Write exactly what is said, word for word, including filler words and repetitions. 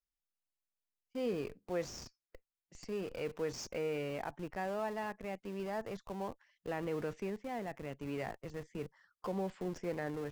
Sí, pues sí, eh, pues eh, aplicado a la creatividad es como la neurociencia de la creatividad, es decir, cómo funciona